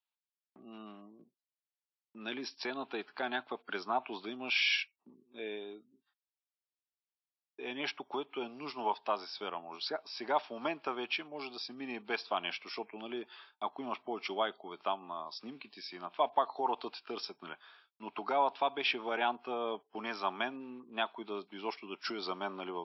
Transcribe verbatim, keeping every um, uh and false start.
м- нали, сцената и така някаква признатост да имаш е, е нещо, което е нужно в тази сфера. Може. Сега, сега в момента вече може да се мине и без това нещо, защото нали, ако имаш повече лайкове там на снимките си, на това пак хората те търсят. Нали. Но тогава това беше варианта, поне за мен, някой да изобщо да чуе за мен нали, в